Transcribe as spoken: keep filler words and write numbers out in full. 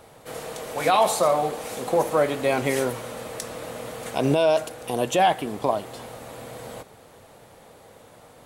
We also incorporated down here a nut and a jacking plate.